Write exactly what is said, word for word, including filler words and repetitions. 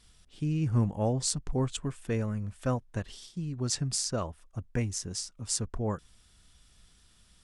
He whom all supports were failing felt that he was himself a basis of support.